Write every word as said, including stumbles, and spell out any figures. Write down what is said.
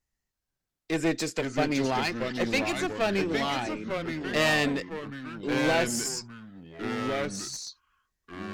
Is it just a Is funny just line? A funny I think line? it's a funny line. It's a funny and line. less, less.